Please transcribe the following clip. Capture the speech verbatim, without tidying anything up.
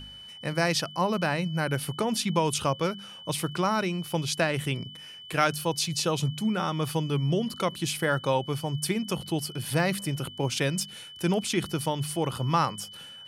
en wijzen allebei naar de vakantieboodschappen als verklaring van de stijging. Kruidvat ziet zelfs een toename van de mondkapjesverkopen van twintig tot vijfentwintig procent ten opzichte van vorige maand.